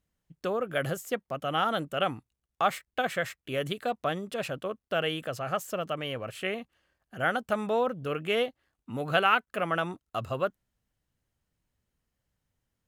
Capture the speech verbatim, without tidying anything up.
चित्तोर्गढस्य पतनानन्तरम् अष्टषष्ट्यधिकपञ्चशतोत्तरैकसहस्रतमे वर्षे रणथम्बोर् दुर्गे मुघलाक्रमणम् अभवत्।